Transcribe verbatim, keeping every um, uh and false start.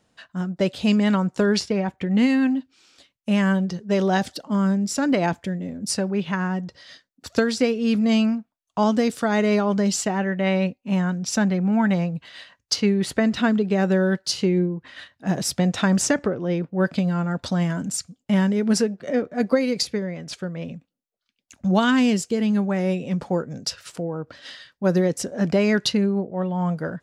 Um, they came in on Thursday afternoon and they left on Sunday afternoon. So we had Thursday evening, all day Friday, all day Saturday, and Sunday morning to spend time together, to uh, spend time separately working on our plans. And it was a, a great experience for me. Why is getting away important for whether it's a day or two or longer?